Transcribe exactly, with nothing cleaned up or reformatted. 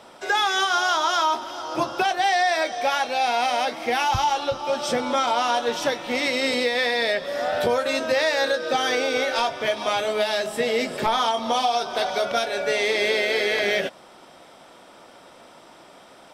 पुत्रे कर ख्याल तुझ मार शकीए थोड़ी देर ताई आपे मर वैसी खा मौत अकबर दे।